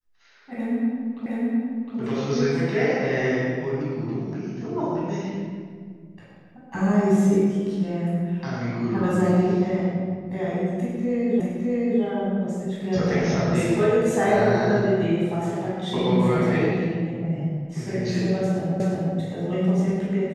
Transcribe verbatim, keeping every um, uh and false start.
É, é. Eu posso fazer, como é que é? É amigurumi? Tem um nome, né? Ah, eu sei o que que é. Ah, mas Amigurumi. aí é, é, aí tu tem que ter, tem que ter já bastante Só tem que criatividade. saber. Escolha o que sai da boca da Ah, bebê, faça a vou, vou, patinha, vou faça ver. bolinha. É, isso aí, isso é Entendi. bastante, bastante. Ou então sempre dentro